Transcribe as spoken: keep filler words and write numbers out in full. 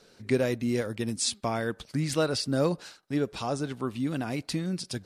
good idea or get inspired, please let us know. Leave a positive review in iTunes. It's a